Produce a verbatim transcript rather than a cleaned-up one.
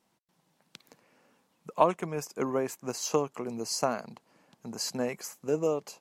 The alchemist erased the circle in the sand, and the snake slithered